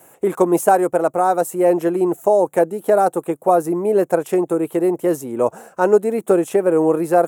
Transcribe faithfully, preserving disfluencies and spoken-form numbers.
Il commissario per la privacy Angeline Falk ha dichiarato che quasi milletrecento richiedenti asilo hanno diritto a ricevere un risarcimento